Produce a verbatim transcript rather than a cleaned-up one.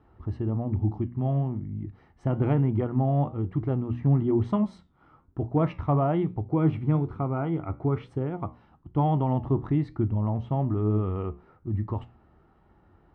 précédemment de recrutement, ça draine également euh, toute la notion liée au sens. Pourquoi je travaille, pourquoi je viens au travail, à quoi je sers, tant dans l'entreprise que dans l'ensemble euh, du corps.